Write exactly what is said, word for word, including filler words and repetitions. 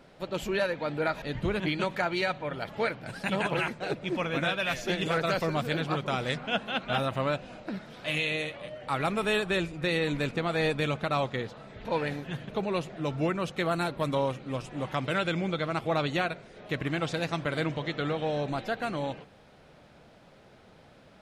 Foto suya de cuando era en Tours y no cabía por las puertas, ¿no? Y por detrás bueno, de las sillas. La transformación es brutal, ¿eh? La transformación. Eh, hablando de, de, de, del tema de, de los karaokes, joven, como los, los buenos que van a, cuando los, los campeones del mundo que van a jugar a billar, que primero se dejan perder un poquito y luego machacan, o